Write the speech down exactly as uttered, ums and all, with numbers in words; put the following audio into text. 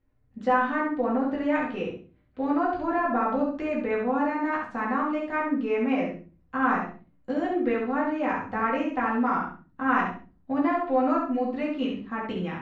ᱡᱟᱦᱟᱱ ᱯᱚᱱᱚᱛ ᱨᱮᱭᱟᱜ ᱜᱮ ᱯᱚᱱᱚᱛ ᱦᱚᱨᱟ ᱵᱟᱵᱚᱫ ᱛᱮ ᱵᱮᱣᱦᱟᱨ ᱟᱱᱟᱜ ᱥᱟᱱᱟᱢ ᱞᱮᱠᱟᱱ ᱜᱮᱢᱮᱨ ᱟᱨ ᱟᱹᱱ ᱵᱮᱣᱦᱟᱨ ᱨᱮᱭᱟᱜ ᱫᱟᱲᱮ ᱛᱟᱞᱢᱟ ᱟᱨ ᱚᱱᱟ ᱯᱚᱱᱚᱛ ᱢᱩᱫᱽᱨᱮ ᱠᱤᱱ ᱦᱟᱹᱴᱤᱧᱟ ᱾